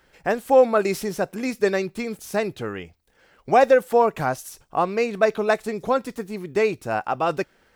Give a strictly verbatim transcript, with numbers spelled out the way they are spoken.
and formally since at least the nineteenth century. Weather forecasts are made by collecting quantitative data about the